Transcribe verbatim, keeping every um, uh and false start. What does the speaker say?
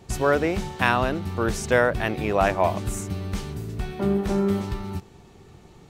Worthy, Alan, Brewster, and Eli Halls.